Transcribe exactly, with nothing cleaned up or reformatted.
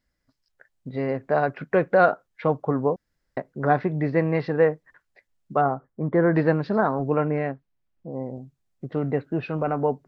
যে একটা ছোট্ট একটা শপ খুলবো, গ্রাফিক ডিজাইন নিয়ে এসে বা ইন্টেরিয়র ডিজাইন আছে না, ওগুলো নিয়ে আহ, কিছু ডেসক্রিপশন বানাবো,